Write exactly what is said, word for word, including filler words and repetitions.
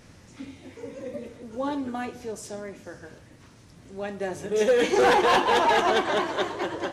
One might feel sorry for her. One doesn't.